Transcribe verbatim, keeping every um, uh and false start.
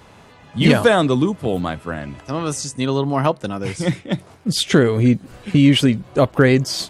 You yeah. found the loophole, my friend. Some of us just need a little more help than others. It's true. He he usually upgrades